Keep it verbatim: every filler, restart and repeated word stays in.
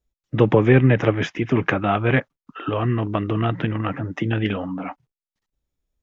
Dopo averne travestito il cadavere, lo hanno abbandonato in una cantina di Londra.